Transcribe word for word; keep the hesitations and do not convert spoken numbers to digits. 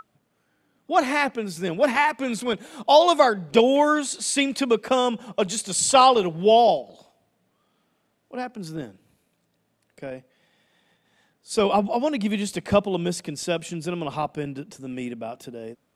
What happens then? What happens when all of our doors seem to become a, just a solid wall? What happens then? Okay. So I, I want to give you just a couple of misconceptions, and I'm going to hop into to the meat about today.